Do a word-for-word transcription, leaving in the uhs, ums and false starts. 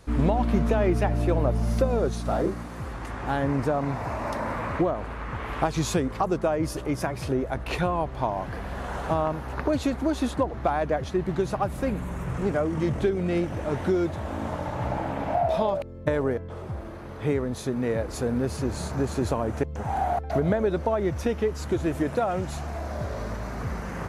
Market day is actually on a Thursday, and um, well, as you see, other days it's actually a car park, um, which is which is not bad actually, because I think, you know, you do need a good park area here in St Neots, and this is this is ideal. Remember to buy your tickets, because if you don't,